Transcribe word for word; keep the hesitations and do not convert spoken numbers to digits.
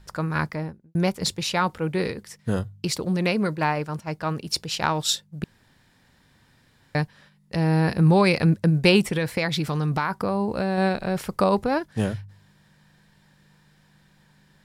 kan maken met een speciaal product, ja. is de ondernemer blij, want hij kan iets speciaals bieden. Uh, een mooie, een, een betere versie van een bako uh, uh, verkopen. Ja.